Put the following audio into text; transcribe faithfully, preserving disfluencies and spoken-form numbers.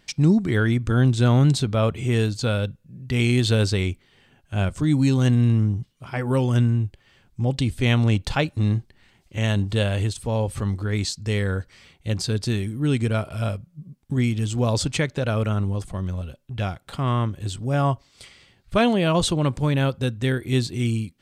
Newberry, Burns owns about his uh, days as a uh, freewheeling, high-rolling, multifamily titan, and uh, his fall from grace there. And so it's a really good uh, read as well. So check that out on wealth formula dot com as well. Finally, I also want to point out that there is a